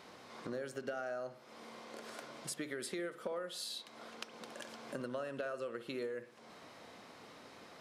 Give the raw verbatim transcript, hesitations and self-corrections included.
And there's the dial. The speaker is here, of course, and the volume dial's over here.